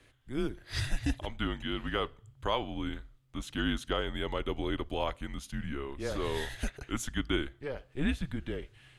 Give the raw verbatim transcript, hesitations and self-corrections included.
Good. I'm doing good. We got probably the scariest guy in the M I A A to block in the studio. Yeah. So it's a good day. Yeah, it is a good day.